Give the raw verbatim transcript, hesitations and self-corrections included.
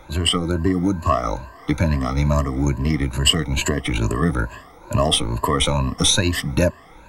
or so there'd be a wood pile, depending on the amount of wood needed for certain stretches of the river, and also, of course, on a safe depth